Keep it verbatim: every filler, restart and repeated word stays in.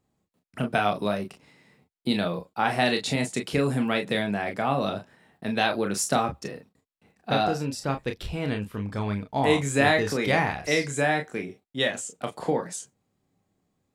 about like, you know, I had a chance to kill him right there in that gala, and that would have stopped it. That uh, doesn't stop the cannon from going off. Exactly. With this gas. Exactly. Yes, of course.